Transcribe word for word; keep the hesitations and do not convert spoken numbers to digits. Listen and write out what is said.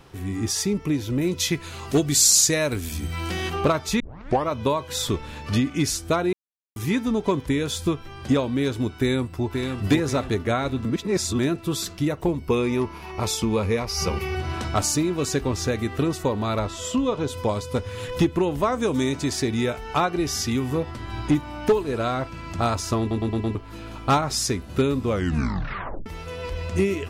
e simplesmente observe. Pratique o paradoxo de estar envolvido no contexto e, ao mesmo tempo, desapegado dos instrumentos que acompanham a sua reação. Assim, você consegue transformar a sua resposta, que provavelmente seria agressiva, e tolerar a ação do mundo, aceitando a ele. E